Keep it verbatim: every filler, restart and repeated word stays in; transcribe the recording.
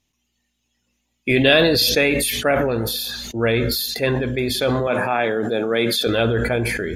United States prevalence rates tend to be somewhat higher than rates in other countries.